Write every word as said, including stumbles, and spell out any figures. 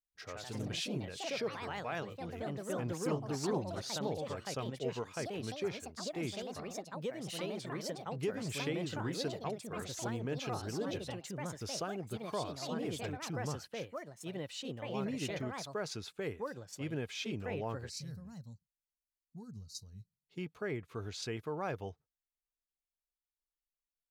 Trust in the machine that shook violently and filled the room with smoke like some overhyped magician's stage prop. Given Shay's recent outburst when he mentioned religion, the sign of the cross may have been too much. Even if she no longer He needed to express his faith, even if she no longer safe arrival. Wordlessly, he prayed for her safe arrival.